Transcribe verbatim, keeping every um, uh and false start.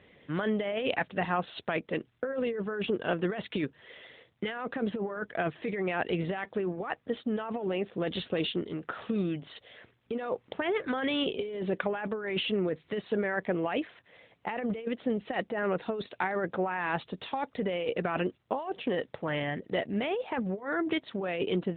Monday, after the House spiked an earlier version of the rescue. Now comes the work of figuring out exactly what this novel-length legislation includes. You know, Planet Money is a collaboration with This American Life. Adam Davidson sat down with host Ira Glass to talk today about an alternate plan that may have wormed its way into